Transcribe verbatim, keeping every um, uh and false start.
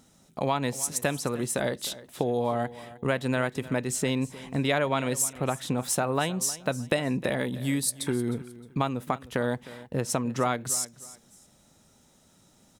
One is stem cell research for regenerative medicine, and the other one is production of cell lines that then they're used to manufacture uh, some drugs.